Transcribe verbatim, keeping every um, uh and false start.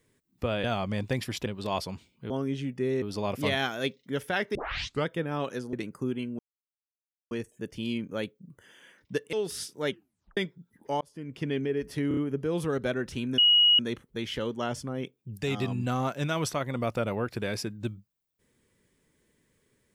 But yeah, man, thanks for staying. It was awesome. As long as you did. It was a lot of fun. Yeah, like the fact that you struck it out as including with the team, like the Bills, like I think Austin can admit it too. The Bills are a better team than they they showed last night. They um, did not, and I was talking about that at work today. I said the